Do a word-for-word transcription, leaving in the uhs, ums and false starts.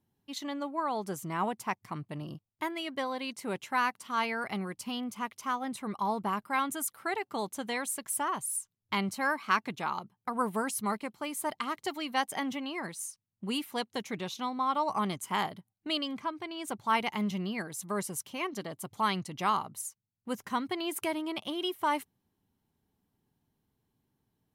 in the world is now a tech company, and the ability to attract, hire, and retain tech talent from all backgrounds is critical to their success. Enter HackaJob, a reverse marketplace that actively vets engineers. We flip the traditional model on its head, meaning companies apply to engineers versus candidates applying to jobs, with companies getting an eighty-five